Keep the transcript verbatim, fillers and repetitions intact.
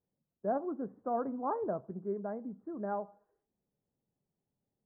That was a starting lineup in game ninety-two. Now,